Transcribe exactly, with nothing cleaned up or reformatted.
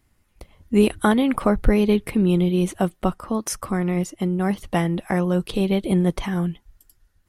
The unincorporated communities of Buckholz Corners and North Bend are located in the town.